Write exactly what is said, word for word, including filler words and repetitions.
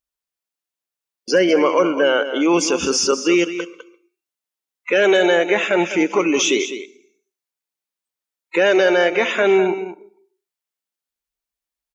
زي ما قلنا يوسف الصديق كان ناجحا في كل شيء، كان ناجحا